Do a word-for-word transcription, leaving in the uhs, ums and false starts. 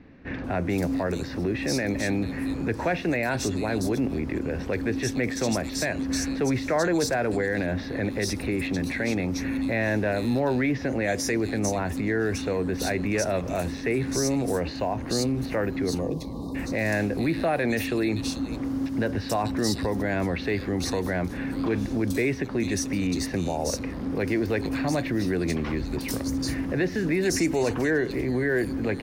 uh, being a part of the solution. And, and the question they asked was, why wouldn't we do this? Like, this just makes so much sense. So we started with that awareness and education and training. And uh, more recently, I'd say within the last year or so, this idea of a safe room or a soft room started to emerge. And we thought initially that the soft room program or safe room program would, would basically just be symbolic. Like, it was like, how much are we really going to use this room? And this is, these are people like, we're, we're like,